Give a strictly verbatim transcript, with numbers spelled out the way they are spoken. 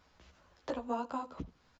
трава как